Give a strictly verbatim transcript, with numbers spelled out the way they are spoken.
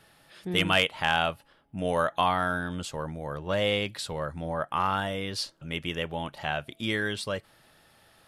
Hmm. They might have more arms or more legs or more eyes. Maybe they won't have ears like